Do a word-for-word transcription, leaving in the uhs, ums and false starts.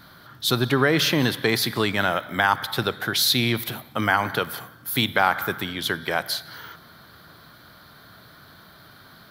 So the duration is basically going to map to the perceived amount of feedback that the user gets.